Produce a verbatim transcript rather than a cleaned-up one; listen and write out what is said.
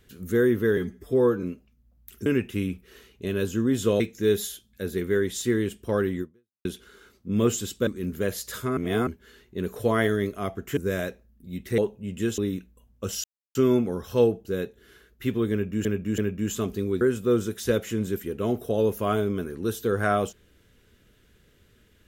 very, very important opportunity. And as a result, take this as a very serious part of your business. Most especially invest time in acquiring opportunity that you take. You just assume or hope that people are going to do going to do going to do something with. There's those exceptions if you don't qualify them and they list their house.